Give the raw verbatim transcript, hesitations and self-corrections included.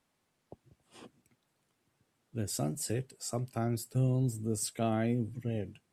The sunset sometimes turns the sky red.